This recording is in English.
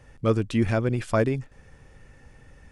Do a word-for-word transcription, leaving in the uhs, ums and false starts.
Mother, do you have any fighting?